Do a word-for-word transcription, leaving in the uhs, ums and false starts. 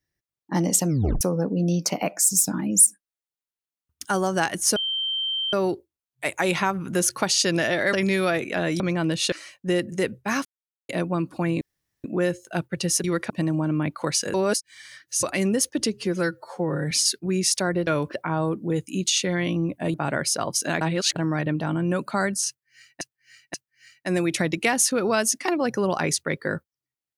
And it's a muscle that we need to exercise. I love that. It's so, so I, I have this question. I knew I, uh, coming on the show that, that baffled me at one point with a participant. You were coming in one of my courses. So in this particular course, we started out with each sharing about ourselves. And I had them write them down on note cards. And then we tried to guess who it was, kind of like a little icebreaker.